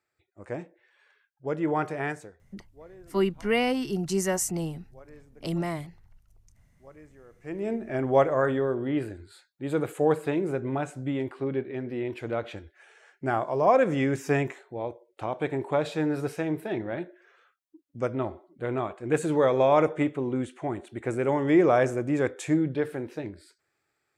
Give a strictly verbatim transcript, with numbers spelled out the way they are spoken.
Okay? What do you want to answer? For we pray in Jesus' name. Amen. What is your opinion and what are your reasons? These are the four things that must be included in the introduction. Now, a lot of you think, well, topic and question is the same thing, right? But no, they're not. And this is where a lot of people lose points because they don't realize that these are two different things.